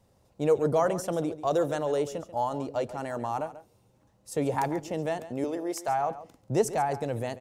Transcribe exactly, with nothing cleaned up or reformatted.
You know, regarding some of the other ventilation on the Icon Airmada, so you have your chin vent, newly restyled. This guy is going to vent